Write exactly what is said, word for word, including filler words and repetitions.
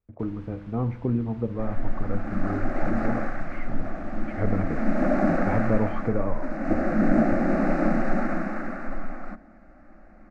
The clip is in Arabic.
كل مسافة، انما مش كل يوم هفضل بقى افكر ارسم ايه ومش عارف ايه، لا مش مش بحب انا كده. بحب اروح كده اه